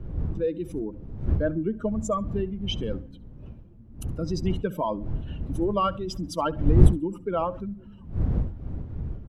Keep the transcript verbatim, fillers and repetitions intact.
Anträge vor. Werden Rückkommensanträge gestellt? Das ist nicht der Fall. Die Vorlage ist in zweiter Lesung durchberaten